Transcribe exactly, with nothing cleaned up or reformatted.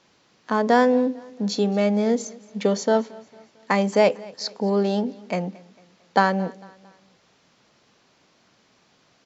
Adan Jimenez Joseph Isaac Schooling and Tan